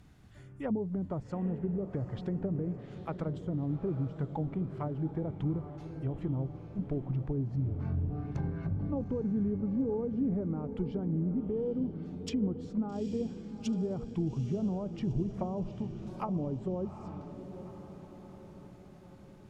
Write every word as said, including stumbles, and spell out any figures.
E a movimentação nas bibliotecas. Tem também a tradicional entrevista com quem faz literatura e, ao final, um pouco de poesia. Autores e livros de hoje: Renato Janine Ribeiro, Timothy Snyder, José Arthur Gianotti, Rui Fausto, Amós Oz,